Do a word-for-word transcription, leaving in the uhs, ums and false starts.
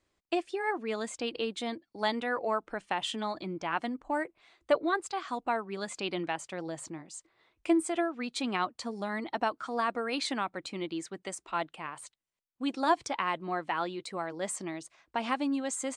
If you're a real estate agent, lender, or professional in Davenport that wants to help our real estate investor listeners, consider reaching out to learn about collaboration opportunities with this podcast. We'd love to add more value to our listeners by having you assist